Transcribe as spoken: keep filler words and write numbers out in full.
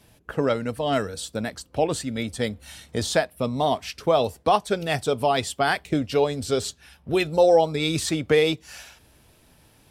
coronavirus. The next policy meeting is set for March twelfth. But Annette Weisbach, who joins us with more on the E C B.